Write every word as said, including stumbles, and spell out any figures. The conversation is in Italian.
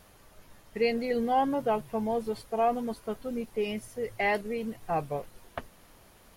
Prende il nome dal famoso astronomo statunitense Edwin Hubble.